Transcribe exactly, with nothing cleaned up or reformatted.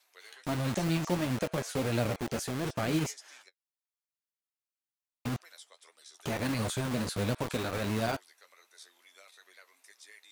Manuel también comenta pues sobre la reputación del país, que haga negocio en Venezuela, porque la realidad